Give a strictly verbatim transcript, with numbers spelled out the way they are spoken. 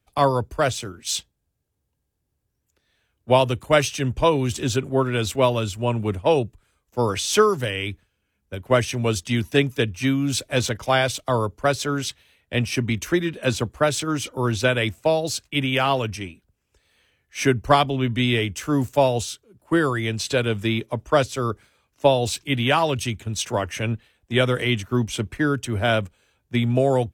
our oppressors. While the question posed isn't worded as well as one would hope for a survey, the question was, do you think that Jews as a class are oppressors and should be treated as oppressors, or is that a false ideology? Should probably be a true-false query instead of the oppressor-false ideology construction. The other age groups appear to have the moral